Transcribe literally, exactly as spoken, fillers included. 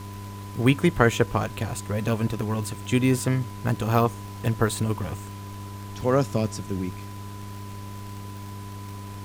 a weekly Parsha podcast where I delve into the worlds of Judaism, mental health, and personal growth. Torah Thoughts of the Week.